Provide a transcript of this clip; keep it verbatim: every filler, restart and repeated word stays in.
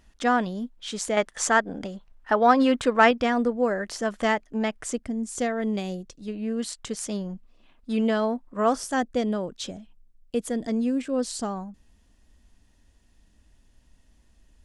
"Johnny," she said suddenly, "I want you to write down the words of that Mexican serenade you used to sing. You know, Rosa de Noche. It's an unusual song."